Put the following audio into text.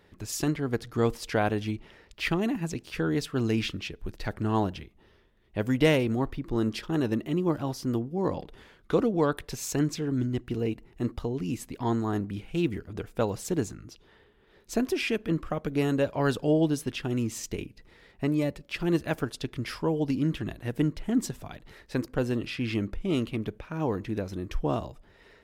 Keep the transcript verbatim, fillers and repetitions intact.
At the center of its growth strategy, China has a curious relationship with technology. Every day, more people in China than anywhere else in the world go to work to censor, manipulate, and police the online behavior of their fellow citizens. Censorship and propaganda are as old as the Chinese state, and yet China's efforts to control the internet have intensified since President Xi Jinping came to power in two thousand twelve.